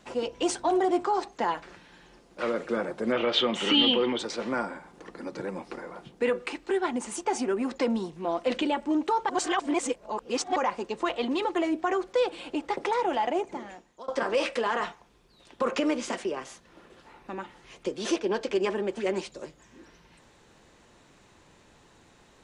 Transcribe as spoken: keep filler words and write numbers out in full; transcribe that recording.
Que es hombre de costa. A ver, Clara, tenés razón, pero sí. No podemos hacer nada, porque no tenemos pruebas. ¿Pero qué pruebas necesita si lo vio usted mismo? El que le apuntó a ese, ese coraje, que fue el mismo que le disparó a usted. Está claro, Larreta. ¿Otra vez, Clara? ¿Por qué me desafías? Mamá. Te dije que no te quería ver metida en esto, ¿eh?